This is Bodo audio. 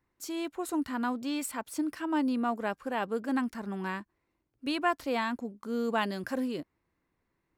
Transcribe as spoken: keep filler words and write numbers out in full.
थि फसंथानाव दि साबसिन खामानि मावग्राफोराबो गोनांथार नङा, बे बाथ्राया आंखौ गोबानो ओंखारहोयो।